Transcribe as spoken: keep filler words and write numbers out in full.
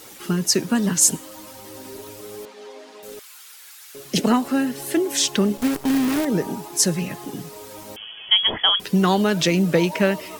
zu überlassen. Ich brauche fünf Stunden, um Merlin zu werden. Norma Jane Baker